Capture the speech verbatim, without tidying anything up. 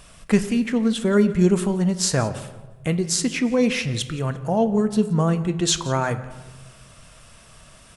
Cathedral is very beautiful in itself, and its situation is beyond all words of mine to describe.